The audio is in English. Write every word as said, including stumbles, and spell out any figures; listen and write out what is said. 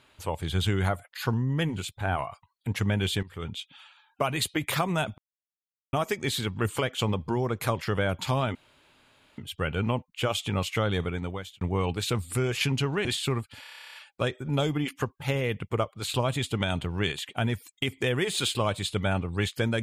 officers who have tremendous power and tremendous influence. But it's become that. And I think this is a reflects on the broader culture of our time, Brenda, not just in Australia, but in the Western world. This aversion to risk, this sort of, like, nobody's prepared to put up the slightest amount of risk. And if, if there is the slightest amount of risk, then they